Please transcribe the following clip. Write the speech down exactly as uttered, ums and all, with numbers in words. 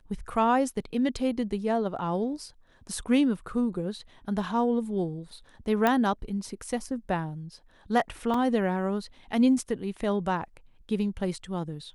with cries that imitated the yell of owls, the scream of cougars, and the howl of wolves. They ran up in successive bands, let fly their arrows, and instantly fell back, giving place to others.